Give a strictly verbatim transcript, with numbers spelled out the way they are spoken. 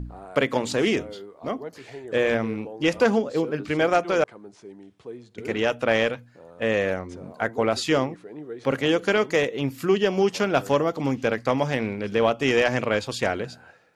preconcebidos, ¿no? Eh, y esto es un, un, el primer dato de que quería traer eh, a colación, porque yo creo que influye mucho en la forma como interactuamos en el debate de ideas en redes sociales.